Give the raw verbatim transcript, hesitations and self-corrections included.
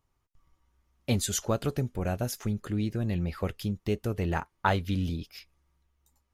En sus cuatro temporadas fue incluido en el mejor quinteto de la Ivy League.